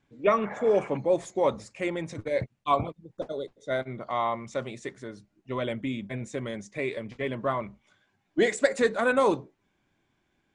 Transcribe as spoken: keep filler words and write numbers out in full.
young core from both squads came into the uh, Celtics and um, seventy-sixers, Joel Embiid, Ben Simmons, Tatum, Jaylen Brown. We expected, I don't know,